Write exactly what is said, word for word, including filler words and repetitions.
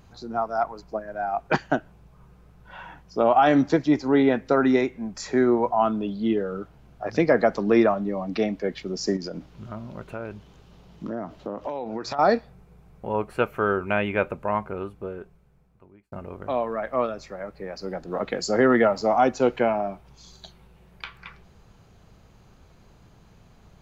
and how that was playing out. So I am fifty-three and thirty-eight and two on the year. I think I got the lead on you on game picks for the season. No, we're tied. Yeah. So oh, we're tied? Well, except for now you got the Broncos, but the week's not over. Oh, right. Oh, that's right. Okay, yeah, so we got the Okay, so here we go. So I took uh